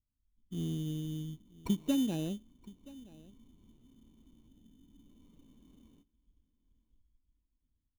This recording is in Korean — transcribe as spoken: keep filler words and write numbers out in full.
음, 비싼가요? 비싼가요?